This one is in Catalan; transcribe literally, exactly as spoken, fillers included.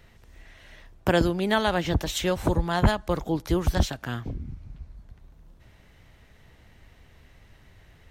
Predomina la vegetació formada per cultius de secà.